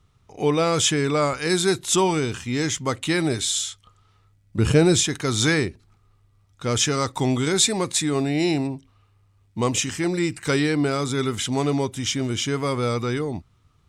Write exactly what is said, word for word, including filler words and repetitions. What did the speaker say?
עולה השאלה, איזה צורך יש בכנס, בכנס שכזה, כאשר הקונגרסים הציוניים ממשיכים להתקיים מאז אלף שמונה מאות תשעים ושבע ועד היום?